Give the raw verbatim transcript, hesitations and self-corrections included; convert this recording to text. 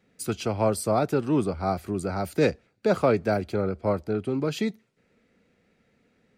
بیست و چهار ساعت روز و هفت روز هفته بخواید در کنار پارتنرتون باشید،